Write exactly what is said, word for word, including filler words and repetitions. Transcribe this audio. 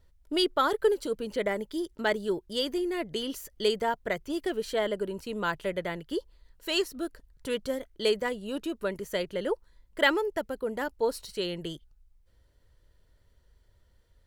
మీ పార్కును చూపించడానికి మరియు ఏదైనా డీల్స్ లేదా ప్రత్యేక విషయాల గురించి మాట్లాడటానికి ఫేస్బుక్, ట్విట్టర్ లేదా యూట్యూబ్ వంటి సైట్లలో క్రమం తప్పకుండా పోస్ట్ చేయండి.